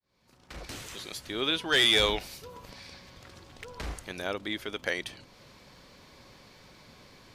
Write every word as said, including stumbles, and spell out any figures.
Just gonna steal this radio, and that'll be for the paint.